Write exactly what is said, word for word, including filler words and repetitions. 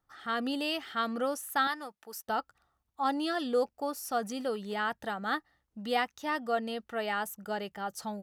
हामीले हाम्रो सानो पुस्तक अन्य लोकको सजिलो यात्रामा व्याख्या गर्ने प्रयास गरेका छौँ।